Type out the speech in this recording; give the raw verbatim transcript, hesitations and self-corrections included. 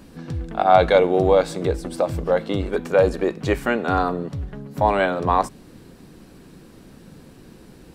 uh, go to Woolworths and get some stuff for brekkie. But today's a bit different. Um, final round of the Masters.